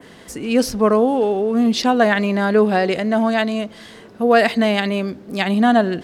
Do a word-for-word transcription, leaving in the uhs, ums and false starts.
يصبروا وإن شاء الله يعني ينالوها، لأنه يعني هو إحنا يعني يعني هنا